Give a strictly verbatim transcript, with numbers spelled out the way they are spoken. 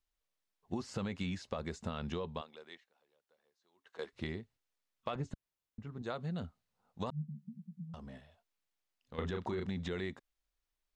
उस समय की ईस्ट पाकिस्तान, जो अब बांग्लादेश कहा जाता है, से उठ करके पाकिस्तान, सेंट्रल पंजाब है ना, वहां में आया। और जब कोई अपनी जड़ें